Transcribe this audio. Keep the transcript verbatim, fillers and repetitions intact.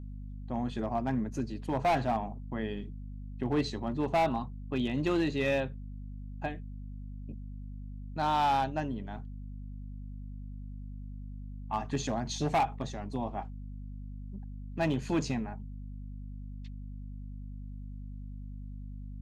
东西的话，那你们自己做饭上会就会喜欢做饭吗？会研究这些烹？那那你呢？啊，就喜欢吃饭，不喜欢做饭。那你父亲呢？